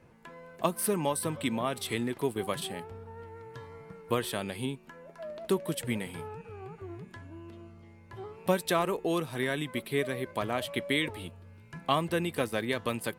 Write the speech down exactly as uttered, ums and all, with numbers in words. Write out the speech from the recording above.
अक्सर मौसम की मार झेलने को विवश हैं। वर्षा नहीं तो कुछ भी नहीं। पर चारों ओर हरियाली बिखेर रहे पलाश के पेड़ भी आमदनी का जरिया बन सकते